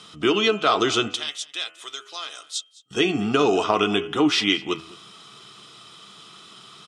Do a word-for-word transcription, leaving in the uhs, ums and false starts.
billion dollars in tax debt for their clients. They know how to negotiate with